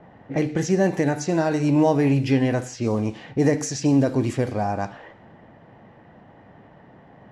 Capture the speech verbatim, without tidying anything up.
È il presidente nazionale di Nuove Rigenerazioni ed ex sindaco di Ferrara.